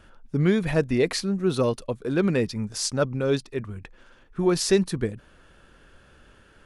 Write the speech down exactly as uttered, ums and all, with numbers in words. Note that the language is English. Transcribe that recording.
The move had the excellent result of eliminating the snub-nosed Edward, who was sent to bed.